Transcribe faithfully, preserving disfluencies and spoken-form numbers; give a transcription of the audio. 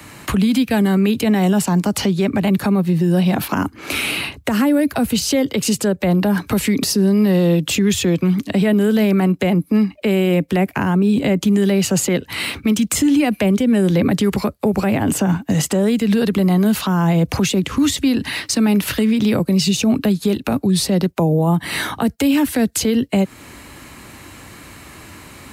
politikerne og medierne og alle os andre tager hjem, hvordan kommer vi videre herfra. Der har jo ikke officielt eksisteret bander på Fyn siden øh, tyve sytten. Her nedlagde man banden øh, Black Army, øh, de nedlagde sig selv. Men de tidligere bandemedlemmer, de opererer altså øh, stadig. Det lyder det blandt andet fra øh, Projekt Husvild, som er en frivillig organisation, der hjælper udsatte borgere. Og det har ført til, at